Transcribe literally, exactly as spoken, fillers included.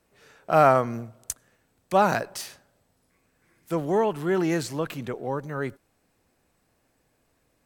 Um, but the world really is looking to ordinary